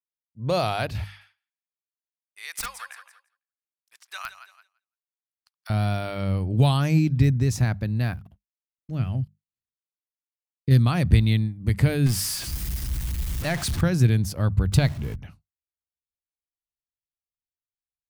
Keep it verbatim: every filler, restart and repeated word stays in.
But it's over now. It's done. Uh, why did this happen now? Well, in my opinion, because ex-presidents are protected.